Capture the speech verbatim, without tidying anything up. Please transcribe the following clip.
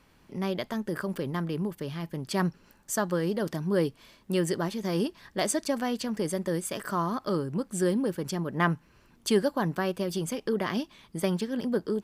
nay đã tăng từ không phẩy năm đến một phẩy hai phần trăm so với đầu tháng mười. Nhiều dự báo cho thấy lãi suất cho vay trong thời gian tới sẽ khó ở mức dưới mười phần trăm một năm, trừ các khoản vay theo chính sách ưu đãi dành cho các lĩnh vực ưu